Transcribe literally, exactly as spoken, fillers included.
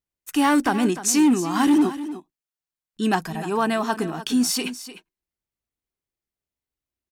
付き合うためにチームはあるの。今から弱音を吐くのは禁止。